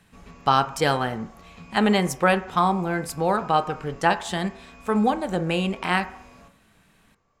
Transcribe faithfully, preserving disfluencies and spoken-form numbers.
Bob Dylan. M N N's Brent Palm learns more about the production from one of the main actors.